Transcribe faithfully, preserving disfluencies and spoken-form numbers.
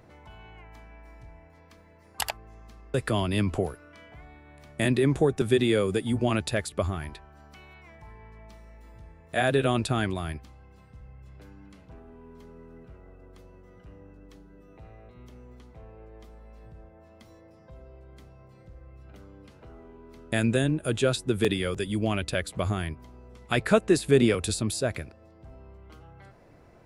Click on Import and import the video that you want a text behind. Add it on timeline. And then adjust the video that you want a text behind. I cut this video to some seconds.